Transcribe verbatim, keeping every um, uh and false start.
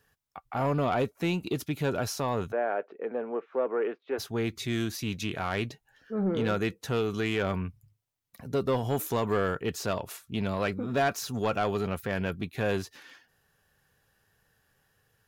I don't know. I think it's because I saw that, and then with Flubber, it's just way too C G I'd. Mm-hmm. You know, they totally um, the the whole Flubber itself. You know, like mm-hmm. that's what I wasn't a fan of because